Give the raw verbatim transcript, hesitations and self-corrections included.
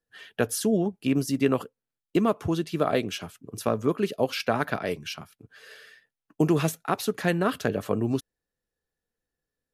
Dazu geben sie dir noch immer positive Eigenschaften, und zwar wirklich auch starke Eigenschaften. Und du hast absolut keinen Nachteil davon. Du musst